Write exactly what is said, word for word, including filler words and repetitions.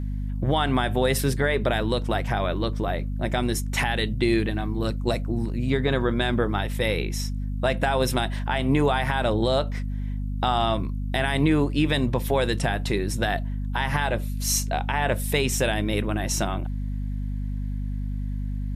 one, my voice was great, but I looked like how I looked like. Like, I'm this tatted dude, and I'm look like, you're going to remember my face. Like, that was my, I knew I had a look. Um, and I knew even before the tattoos that I had a, I had a face that I made when I sung.